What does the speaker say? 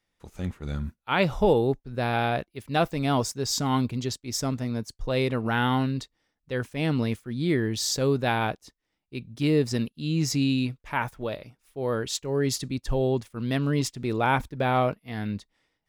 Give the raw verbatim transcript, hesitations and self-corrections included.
thing for them. I hope that, if nothing else, this song can just be something that's played around their family for years so that it gives an easy pathway for stories to be told, for memories to be laughed about, and